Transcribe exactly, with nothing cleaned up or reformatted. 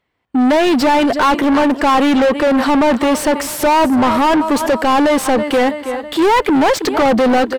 नहीं जाइन आक्रमणकारी लोकन हमर देशक सब महान पुस्तकालय सबके किएक नष्ट क देलक।